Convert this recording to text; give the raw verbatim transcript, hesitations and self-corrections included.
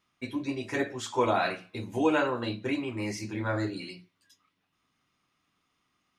Abitudini crepuscolari e volano nei primi mesi primaverili.